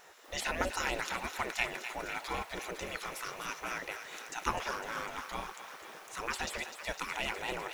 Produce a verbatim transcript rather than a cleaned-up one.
ดิฉันมั่นใจนะคะว่าคนเก่งอย่างคุณแล้วก็เป็นคนที่มีความสามารถมากเนี่ยจะต้องหางานแล้วก็สามารถใช้ชีวิตเกี่ยวต่อได้อย่างแน่นอน